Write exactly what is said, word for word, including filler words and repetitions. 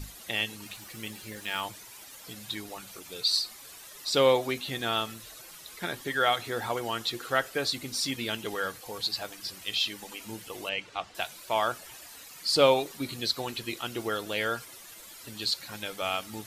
and we can come in here now and do one for this. So we can um, kind of figure out here how we want to correct this. You can see the underwear, of course, is having some issue when we move the leg up that far. So we can just go into the underwear layer and just kind of uh, move